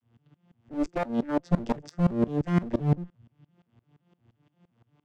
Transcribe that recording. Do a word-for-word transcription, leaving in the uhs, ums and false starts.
Please tell me how to get to New Haven.